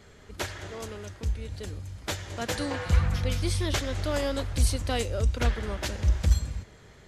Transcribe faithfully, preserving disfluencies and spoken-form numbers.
Ono na kompjuteru. Pa tu pritisneš na to i onda ti se taj program otvara.